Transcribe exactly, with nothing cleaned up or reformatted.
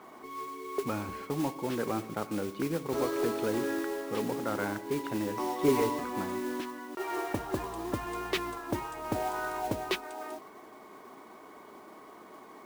Bà số một con để bạn đạp nữ chỉ biết robot play play robot đà ra cái channel chia ghế thực mạng.